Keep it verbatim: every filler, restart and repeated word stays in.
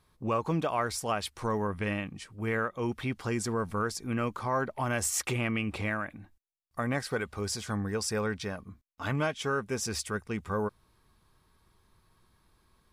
Welcome to r slash pro revenge, where O P plays a reverse Uno card on a scamming Karen. Our next Reddit post is from Real Sailor Jim. I'm not sure if this is strictly pro